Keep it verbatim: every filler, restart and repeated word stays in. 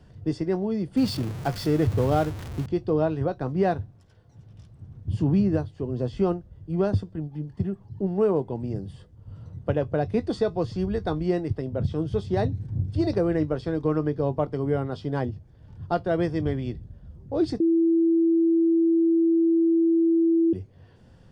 les sería muy difícil acceder a este hogar y que este hogar les va a cambiar su vida, su organización y va a permitir un nuevo comienzo. Para, para que esto sea posible también esta inversión social, tiene que haber una inversión económica por parte del gobierno nacional a través de MEVIR. Hoy se